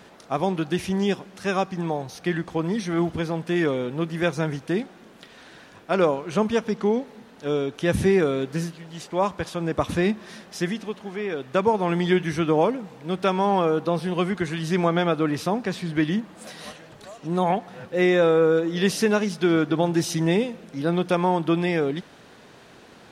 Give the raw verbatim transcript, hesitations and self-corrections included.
Avant de définir très rapidement ce qu'est l'Uchronie, je vais vous présenter euh, nos divers invités. Alors, Jean-Pierre Pécaud, euh, qui a fait euh, des études d'histoire, personne n'est parfait, s'est vite retrouvé euh, d'abord dans le milieu du jeu de rôle, notamment euh, dans une revue que je lisais moi-même adolescent, Cassius Belli. Non, et euh, il est scénariste de, de bande dessinée. Il a notamment donné... Euh,